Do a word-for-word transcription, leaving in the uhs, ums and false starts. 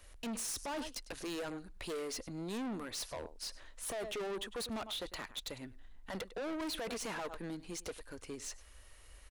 In spite of the young peer's numerous faults, Sir George was much attached to him, and always ready to help him in his difficulties.